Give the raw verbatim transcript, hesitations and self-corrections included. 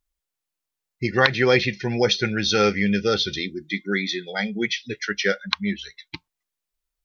He graduated from Western Reserve University with degrees in language, literature, and music.